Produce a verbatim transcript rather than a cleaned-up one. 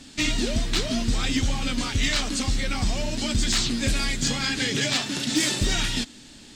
Why you all in my ear talking a whole bunch of shit that I ain't trying to hear? Get back.